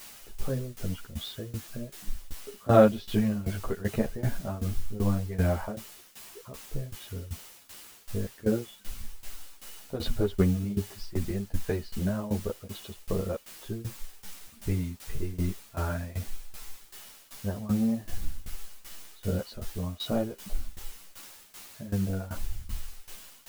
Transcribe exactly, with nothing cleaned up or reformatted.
deployment. I'm just going to save that. Uh, just doing a quick recap here. Um, we want to get our H U D up there, so there it goes. I don't suppose we need to see the interface now, but let's just pull it up to B P I, that one there. So that's off alongside it. And uh,